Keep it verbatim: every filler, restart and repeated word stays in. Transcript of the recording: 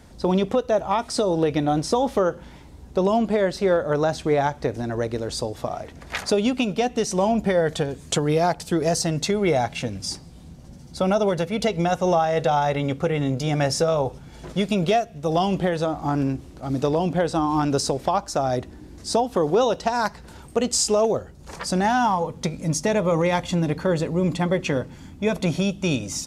So when you put that oxo ligand on sulfur, the lone pairs here are less reactive than a regular sulfide. So you can get this lone pair to, to react through S N two reactions. So in other words, if you take methyl iodide and you put it in D M S O, you can get the lone pairs on, on I mean, the lone pairs on the sulfoxide. Sulfur will attack, but it's slower. So now, to, instead of a reaction that occurs at room temperature, you have to heat these.